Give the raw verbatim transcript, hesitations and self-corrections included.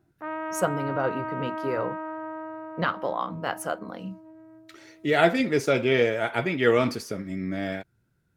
something about you could make you not belong that suddenly. Yeah, I think this idea, I think you're onto something there.